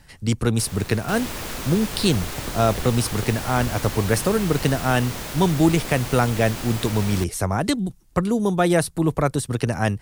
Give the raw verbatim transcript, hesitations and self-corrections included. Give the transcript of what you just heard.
di premis berkenaan, mungkin uh, premis berkenaan ataupun restoran berkenaan membolehkan pelanggan untuk memilih sama ada perlu membayar sepuluh peratus berkenaan